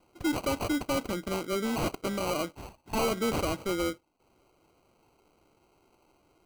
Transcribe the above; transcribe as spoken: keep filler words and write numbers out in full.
Construction for company released from uh, Hayabusa for the